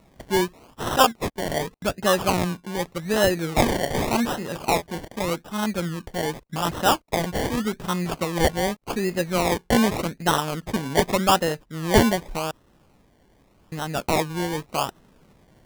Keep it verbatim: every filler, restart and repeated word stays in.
the subplot that goes on with the very conscious of the correspondent who plays Masha, and she becomes the lover to the very innocent Valentine. That's another wonderful thing I really thought